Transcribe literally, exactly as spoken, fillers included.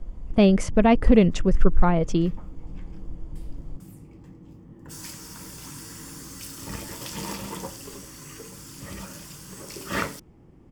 Thanks, but I couldn't with propriety.